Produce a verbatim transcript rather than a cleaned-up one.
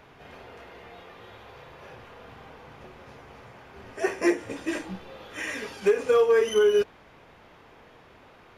There's no way you were just